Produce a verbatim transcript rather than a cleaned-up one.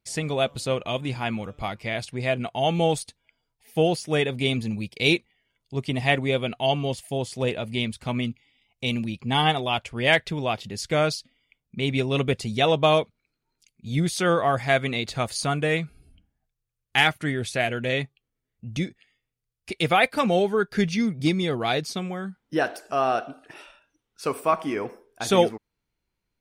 single episode of the High Motor Podcast. We had an almost full slate of games in week eight. Looking ahead, we have an almost full slate of games coming in week nine. A lot to react to, a lot to discuss, maybe a little bit to yell about. You, sir, are having a tough Sunday after your Saturday. Do if I come over, could you give me a ride somewhere? Yeah. Uh, so fuck you. I so